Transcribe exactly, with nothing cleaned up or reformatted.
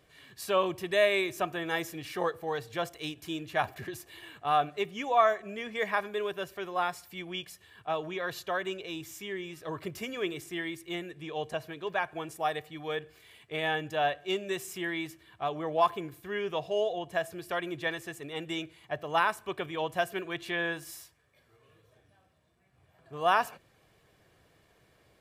So today, something nice and short for us, just eighteen chapters. Um, if you are new here, haven't been with us for the last few weeks, uh, we are starting a series, or continuing a series in the Old Testament. Go back one slide if you would. And uh, in this series, uh, we're walking through the whole Old Testament, starting in Genesis and ending at the last book of the Old Testament, which is the last